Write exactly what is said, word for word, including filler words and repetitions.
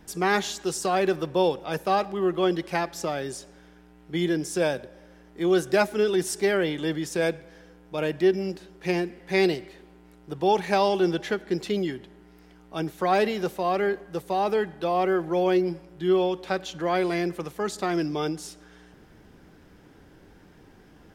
smashed the side of the boat. I thought we were going to capsize, Beaton said. It was definitely scary, Libby said, but I didn't pan- panic. The boat held and the trip continued. On Friday, the father, the father-daughter rowing duo touched dry land for the first time in months.